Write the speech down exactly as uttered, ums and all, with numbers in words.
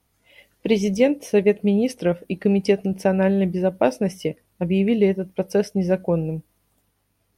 Президент, Совет министров и Комитет национальной безопасности объявили этот процесс незаконным.